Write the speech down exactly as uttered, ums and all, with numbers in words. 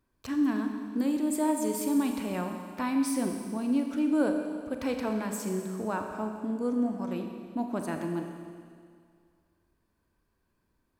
बिथाङा नैरोजा जिसे मायथाइयाव टाइम्सजों बयनिख्रुइबो फोथायथावनासिन हौवा फावखुंगुर महरै मुंख'जादोंमोन।